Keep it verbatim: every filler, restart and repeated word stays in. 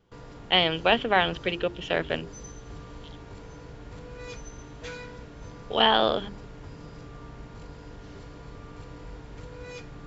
Um, west of Ireland's pretty good for surfing. Well,